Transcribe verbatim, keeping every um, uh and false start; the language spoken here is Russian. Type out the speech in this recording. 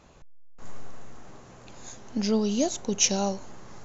джой я скучал